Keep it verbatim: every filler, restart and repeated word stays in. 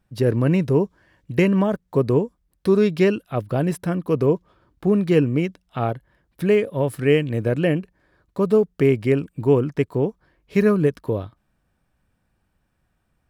Germany ᱫᱚ Denmark ᱠᱚᱫᱚ ᱛᱩᱨᱩᱭᱜᱮᱞ, ᱟᱯᱷᱜᱟᱱᱤᱥᱛᱟᱱ ᱠᱚᱫᱚ ᱯᱩᱱᱜᱮᱞ ᱢᱤᱛ ᱟᱨ ᱯᱞᱮᱼᱚᱯᱷ ᱨᱮ ᱱᱮᱫᱟᱨᱞᱮᱱᱰ ᱠᱚᱫᱚ ᱯᱮᱜᱮᱞ ᱜᱳᱞ ᱛᱮᱠᱚ ᱦᱤᱨᱟᱹᱣ ᱞᱮᱫ ᱠᱚᱣᱟ ᱾